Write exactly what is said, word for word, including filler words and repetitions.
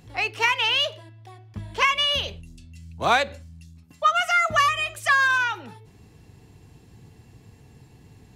Hey, Kenny! Kenny! What? What was our wedding song?